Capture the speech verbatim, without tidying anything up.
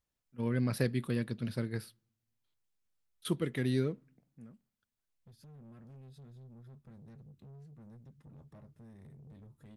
lo vuelve más épico ya que Tony Stark es súper querido, ¿no? Esto de Marvel es a veces muy sorprendente, muy sorprendente por la parte de, de lo que